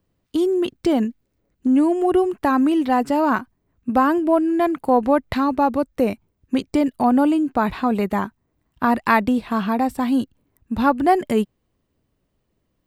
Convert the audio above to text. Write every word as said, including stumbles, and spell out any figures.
ᱤᱧ ᱢᱤᱫᱴᱟᱝ ᱧᱩᱢᱩᱨᱩᱢ ᱛᱟᱹᱢᱤᱞ ᱨᱟᱡᱟᱣᱟᱜ ᱵᱟᱝ ᱵᱚᱨᱱᱚᱱᱟᱱ ᱠᱚᱵᱚᱨ ᱴᱷᱟᱶ ᱵᱟᱵᱚᱫᱛᱮ ᱢᱤᱫᱴᱟᱝ ᱚᱱᱚᱞᱤᱧ ᱯᱟᱲᱦᱟᱣ ᱞᱮᱫᱟ ᱟᱨ ᱟᱹᱰᱤ ᱦᱟᱦᱟᱲᱟ ᱥᱟᱹᱦᱤᱡ ᱵᱷᱟᱵᱽᱱᱟᱧ ᱟᱹᱭᱠᱟᱹᱣ ᱾